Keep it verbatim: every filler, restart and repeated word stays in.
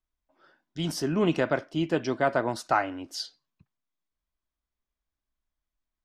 Vinse l'unica partita giocata con Steinitz.